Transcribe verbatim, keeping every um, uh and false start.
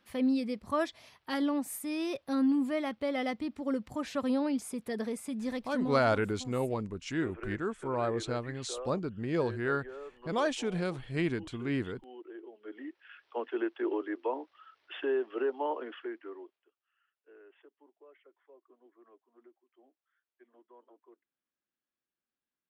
famille et des proches, a lancé un nouvel appel à la paix pour le Proche-Orient. Il s'est adressé directement. I'm glad it is no one but you, Peter, for I was having a splendid meal here, and I should have hated to leave it. Quand elle était au Liban, c'est vraiment une feuille de route. C'est pourquoi chaque fois que nous venons, que nous l'écoutons, il nous donne encore